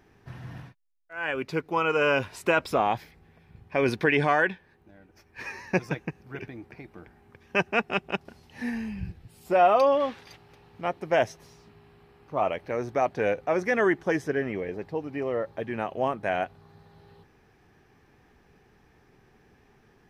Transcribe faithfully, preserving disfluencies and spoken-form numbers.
All right, we took one of the steps off. How was it? Pretty hard? There it is. It was like ripping paper. So, not the best product. I was about to, I was going to replace it anyways. I told the dealer I do not want that.